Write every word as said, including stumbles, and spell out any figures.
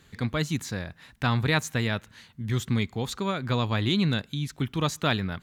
Композиция. Там в ряд стоят бюст Маяковского, голова Ленина и скульптура Сталина.